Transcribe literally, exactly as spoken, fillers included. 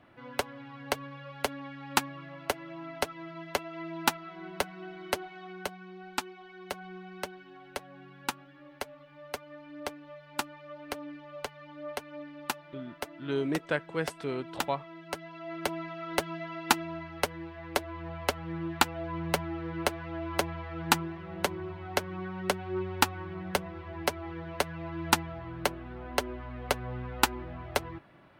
Le MetaQuest trois.